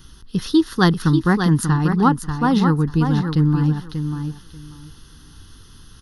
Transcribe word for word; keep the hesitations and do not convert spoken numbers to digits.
If he fled from Breconside, what pleasure would be left in life?